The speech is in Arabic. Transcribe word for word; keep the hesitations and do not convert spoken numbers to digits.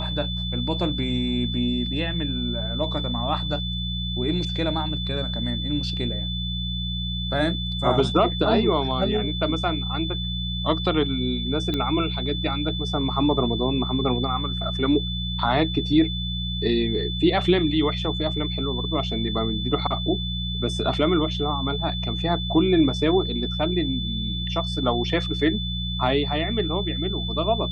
واحده، البطل بي بي بيعمل علاقه مع واحده، وايه المشكله ما اعمل كده انا كمان؟ ايه المشكله يعني؟ فاهم؟ ما بالظبط، فبيحاولوا ايوه. ما يخلوا. يعني انت مثلا عندك اكتر الناس اللي عملوا الحاجات دي، عندك مثلا محمد رمضان. محمد رمضان عمل في افلامه حاجات كتير. إيه، في افلام ليه وحشه وفي افلام حلوه برضو عشان يبقى مديله حقه. بس الافلام الوحشه اللي هو عملها كان فيها كل المساوئ اللي تخلي الشخص لو شاف الفيلم هي هيعمل اللي هو بيعمله، وده غلط.